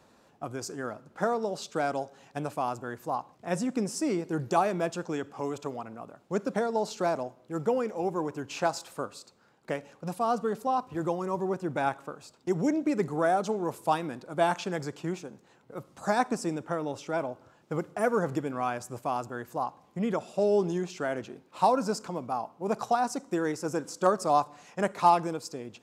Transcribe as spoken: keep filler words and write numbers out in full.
of this era, the parallel straddle and the Fosbury flop. As you can see, they're diametrically opposed to one another. With the parallel straddle, you're going over with your chest first. Okay? With the Fosbury flop, you're going over with your back first. It wouldn't be the gradual refinement of action execution, of practicing the parallel straddle, that would ever have given rise to the Fosbury flop. You need a whole new strategy. How does this come about? Well, the classic theory says that it starts off in a cognitive stage.